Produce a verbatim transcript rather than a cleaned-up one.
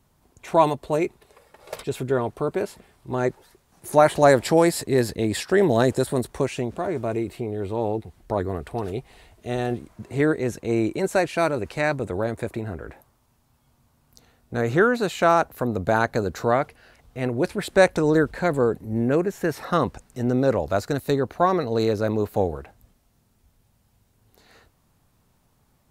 trauma plate just for general purpose. My flashlight of choice is a Streamlight. This one's pushing probably about eighteen years old, probably going on twenty. And here is a inside shot of the cab of the Ram fifteen hundred. Now here's a shot from the back of the truck. And with respect to the Lear cover, notice this hump in the middle. That's going to figure prominently as I move forward.